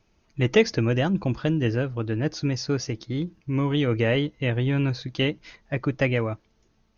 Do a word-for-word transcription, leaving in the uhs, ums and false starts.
Les textes modernes comprennent des œuvres de Natsume Sōseki, Mori Ōgai et Ryūnosuke Akutagawa.